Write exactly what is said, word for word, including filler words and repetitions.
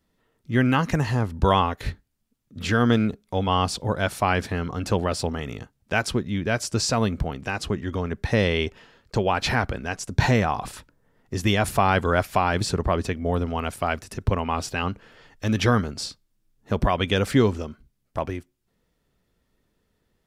you're not going to have Brock German Omos or F five him until WrestleMania. That's what you, that's the selling point. That's what you're going to pay to watch happen. That's the payoff, is the F five or F five. So it'll probably take more than one F five to t- put Omos down. And the Germans, he'll probably get a few of them. Probably